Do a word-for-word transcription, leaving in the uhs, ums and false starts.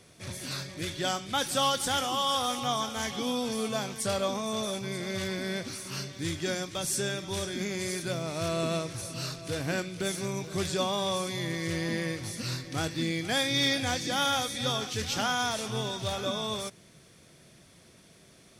میگم متا ترانا نگولن ترانه دیگه بس بریدم بهم بگو کجایی مدینه ای نجف یا که کرب و بلا